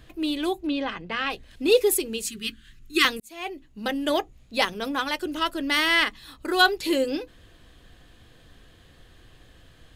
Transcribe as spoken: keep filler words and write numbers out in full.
มีลูกมีหลานได้นี่คือสิ่งมีชีวิตอย่างเช่นมนุษย์อย่างน้องๆและคุณพ่อคุณแม่รวมถึง